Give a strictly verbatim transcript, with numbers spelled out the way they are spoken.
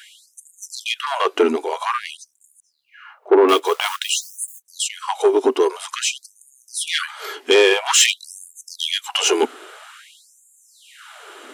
どうなってるのかわからない。コロナ禍ではですね、運ぶことは難しい。えー、もし、今年も